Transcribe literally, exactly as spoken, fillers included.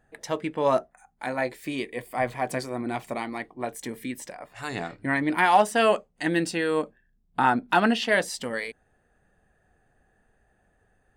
tell people I like feet if I've had sex with them enough that I'm like, let's do feet stuff. Hell yeah. You know what I mean? I also am into, um, I want to share a story.